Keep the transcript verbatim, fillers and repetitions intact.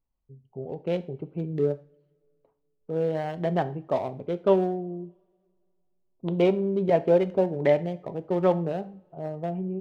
Cũng ok, cũng chụp hình được. Rồi à, Đà Nẵng thì có mấy cái cầu ban đêm đi dạo chơi trên cầu cũng đẹp này, có cái cầu rồng nữa. Ờ, và hình như